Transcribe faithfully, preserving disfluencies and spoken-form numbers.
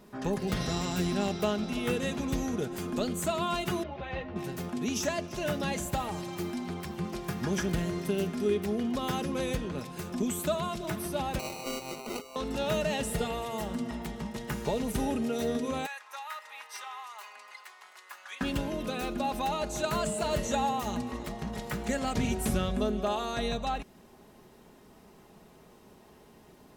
Poi comprai una bandiera di colore, pensai in un momento, ricetta maestà. Mo ci mette due pumarulelle, questo mozzarella non ne resta. Poi un forno voletta appicciare, due minuti e la faccia assaggiare, che la pizza mandai a vari.